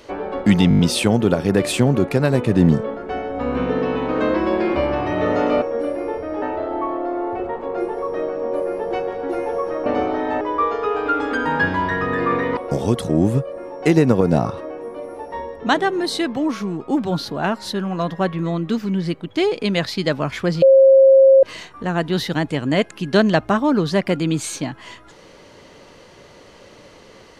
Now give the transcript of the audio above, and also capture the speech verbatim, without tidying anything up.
Une émission de la rédaction de Canal Académie. On retrouve Hélène Renard. Madame, monsieur, bonjour ou bonsoir, selon l'endroit du monde d'où vous nous écoutez, et merci d'avoir choisi la radio sur Internet qui donne la parole aux académiciens.